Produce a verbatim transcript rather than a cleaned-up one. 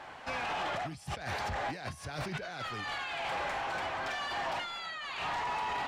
Respect. Yes, athlete to athlete.